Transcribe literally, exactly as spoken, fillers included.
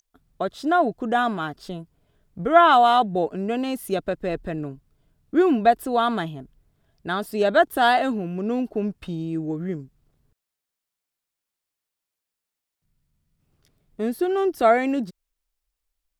Ɔkyena wo kuda amakye, bere a wɔabɔ nnua no asie pɛpɛɛpɛ no, wim bɛtew ama hɛn, nanso yɛbɛtaa ahu omununkum pii wɔ wim. Nsu no ntɔre no